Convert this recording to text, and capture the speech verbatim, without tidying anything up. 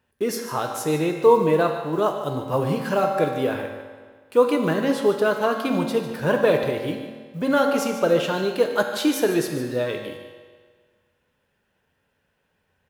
इस हादसे ने तो मेरा पूरा अनुभव ही खराब कर दिया है, क्योंकि मैंने सोचा था कि मुझे घर बैठे ही बिना किसी परेशानी के अच्छी सर्विस मिल जाएगी।